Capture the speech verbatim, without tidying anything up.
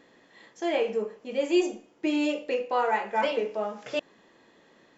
so that you do there's this big paper right graph paper